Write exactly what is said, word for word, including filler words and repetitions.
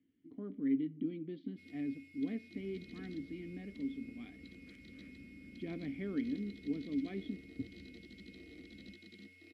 Incorporated, doing business as Westaid Pharmacy and Medical Supplies. Javaharian was a licensed